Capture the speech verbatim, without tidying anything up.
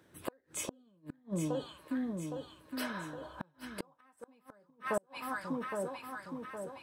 thirteen teeth. Don't ask me for a, ask me for a, ask me for a, ask me for a.